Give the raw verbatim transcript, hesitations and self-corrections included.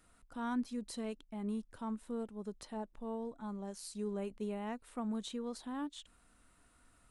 Can't you take any comfort with a tadpole unless you laid the egg from which he was hatched?